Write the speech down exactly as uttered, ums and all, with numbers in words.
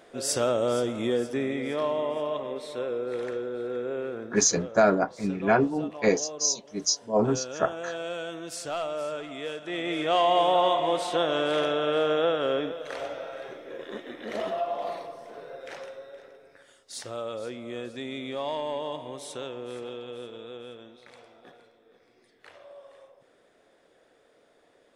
Presentada en el álbum es Secrets Bonus Track. Sayyidi ya Hussein.